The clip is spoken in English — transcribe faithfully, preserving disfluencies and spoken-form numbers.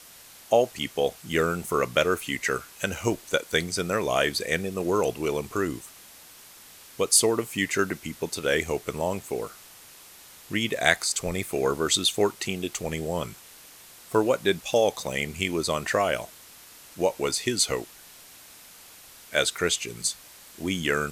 All people yearn for a better future and hope that things in their lives and in the world will improve. What sort of future do people today hope and long for? Read Acts twenty-four, verses fourteen to twenty-one. For what did Paul claim he was on trial? What was his hope? As Christians, we yearn